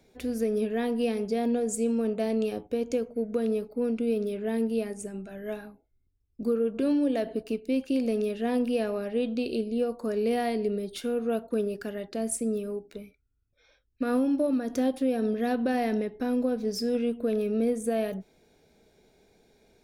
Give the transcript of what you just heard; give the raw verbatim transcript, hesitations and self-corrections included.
tu zenye rangi ya njano zimo ndani ya pete kubwa nyekundu yenye rangi ya zambarau. Gurudumu la pikipiki lenye rangi ya waridi iliyokolea limechorwa kwenye karatasi nyeupe. Maumbo matatu ya mraba yamepangwa vizuri kwenye meza ya